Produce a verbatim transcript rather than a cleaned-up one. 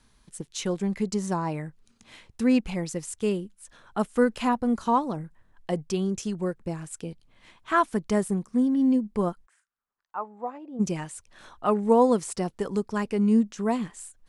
if children could desire. Three pairs of skates, a fur cap and collar, a dainty work basket, half a dozen gleaming new books, a writing desk, a roll of stuff that looked like a new dress,